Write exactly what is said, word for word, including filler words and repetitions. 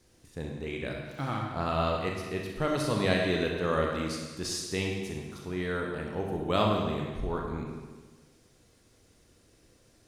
thin data. Uh-huh. Uh, it's, it's premised on the idea that there are these distinct and clear and overwhelmingly important